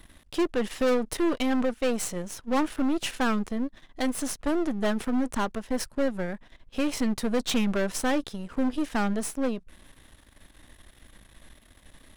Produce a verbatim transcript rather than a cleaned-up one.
Cupid filled two amber vases, one from each fountain, and suspended them from the top of his quiver, hastened to the chamber of Psyche, whom he found asleep.